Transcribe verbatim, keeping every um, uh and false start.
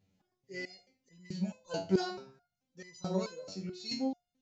eh, el mismo al plan de desarrollo. Así lo hicimos.